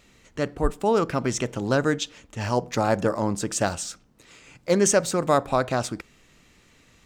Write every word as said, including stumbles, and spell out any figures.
that portfolio companies get to leverage to help drive their own success. In this episode of our podcast, we